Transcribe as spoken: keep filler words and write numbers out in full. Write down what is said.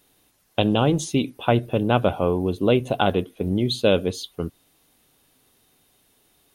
A nine-seat Piper Navajo was later added for new service from